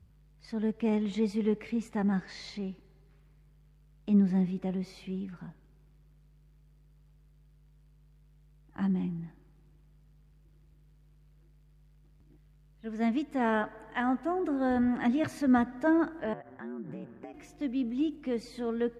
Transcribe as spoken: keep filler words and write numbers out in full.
sur lequel Jésus le Christ a marché et nous invite à le suivre. Amen. Je vous invite à, à entendre, à lire ce matin euh, un des textes bibliques sur lequel